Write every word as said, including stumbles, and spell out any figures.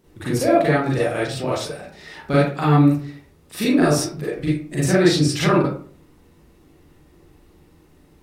You can say, okay, I'm the dad, I just watched that. But um, females, insemination's eternal,